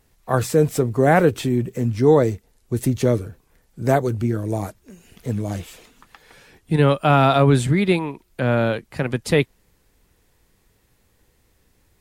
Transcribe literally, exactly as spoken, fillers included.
our sense of gratitude and joy with each other. That would be our lot in life. You know, uh, I was reading uh, kind of a take